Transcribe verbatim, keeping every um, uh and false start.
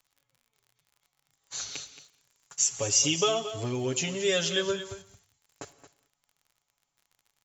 Спасибо, вы очень вежливы.